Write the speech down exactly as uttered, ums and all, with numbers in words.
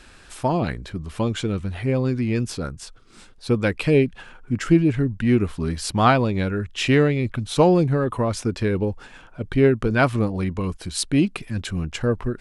fine to the function of inhaling the incense, so that Kate, who treated her beautifully, smiling at her, cheering and consoling her across the table, appeared benevolently both to speak and to interpret